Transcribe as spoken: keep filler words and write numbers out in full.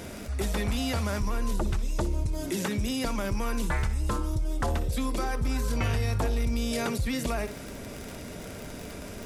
Is it me and my money? Is it me and my money? Two bad beats in my head telling me I'm sweet like